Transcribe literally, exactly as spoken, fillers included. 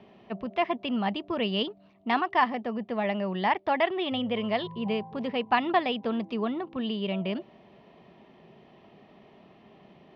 இந்த புத்தகத்தின் மதிப்புரையை நமக்காக தொகுத்து வழங்க உள்ளார். தொடர்ந்து இணைந்திருங்கள். இது புதுகை பண்பலை தொண்ணூற்றி ஒன்று புள்ளி இரண்டு.